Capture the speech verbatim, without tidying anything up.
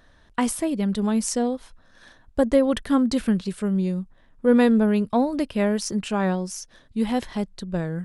I say them to myself, but they would come differently from you, remembering all the cares and trials you have had to bear.